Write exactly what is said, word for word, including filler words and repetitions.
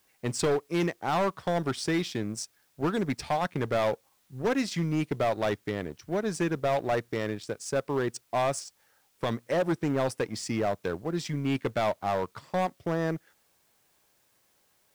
And so in our conversations, we're going to be talking about what is unique about LifeVantage. What is it about LifeVantage that separates us from everything else that you see out there? What is unique about our comp plan?